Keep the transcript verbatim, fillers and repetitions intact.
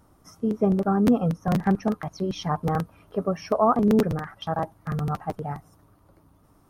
هستی زندگانی انسان همچون قطره‌ای شبنم که با شعاع نور محو شود فنا ناپذیر است.